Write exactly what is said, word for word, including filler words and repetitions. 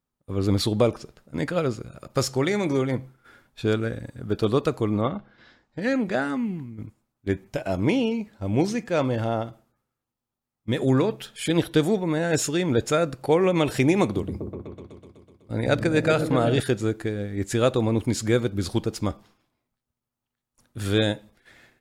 אבל זה מסורבל קצת. אני אקרא לזה, הפסקולים הגדולים של בתולדות הקולנוע, הם גם, לטעמי, המוזיקה מהמעולות שנכתבו במאה ה-עשרים לצד כל המלחינים הגדולים. אני עד כדי כך מעריך את זה כיצירת אומנות נשגבת בזכות עצמה.